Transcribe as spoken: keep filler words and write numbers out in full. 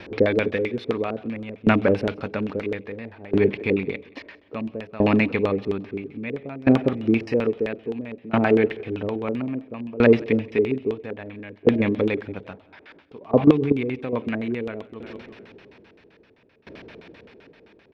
क्या करते हैं कि शुरुआत में ही अपना पैसा ख़त्म कर लेते हैं हाई बेट खेल के। कम पैसा होने के बावजूद भी मेरे पास यहाँ पर बीस हज़ार रुपया, तो मैं इतना हाई बेट खेल रहा हूँ, वरना मैं कम वाला स्पिन से ही दो से ढाई मिनट तक गेम प्ले करता। तो आप लोग भी यही सब अपनाइए अगर आप लोग